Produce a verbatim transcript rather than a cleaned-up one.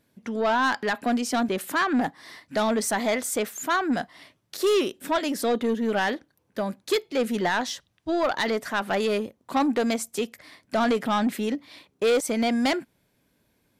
Toi, la condition des femmes dans le Sahel, ces femmes qui font l'exode rural, donc quittent les villages pour aller travailler comme domestiques dans les grandes villes. Et ce n'est même